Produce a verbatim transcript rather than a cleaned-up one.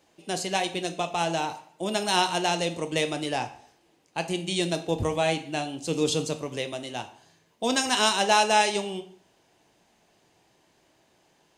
na sila ipinagpapala, unang naaalala yung problema nila at hindi yung nagpo-provide ng solution sa problema nila. Unang naaalala yung